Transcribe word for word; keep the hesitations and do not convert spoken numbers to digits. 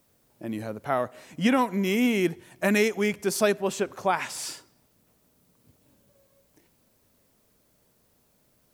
and you have the power. You don't need an eight-week discipleship class.